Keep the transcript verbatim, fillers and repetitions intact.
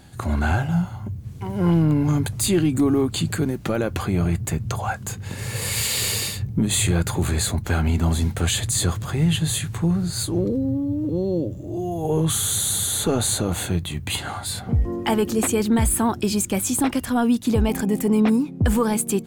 qu'on a là. Mmh, un petit rigolo qui connaît pas la priorité de droite. Monsieur a trouvé son permis dans une pochette surprise, je suppose. Oh, oh, oh, ça, ça fait du bien, ça. Avec les sièges massants et jusqu'à six cent quatre-vingt-huit kilomètres d'autonomie, vous restez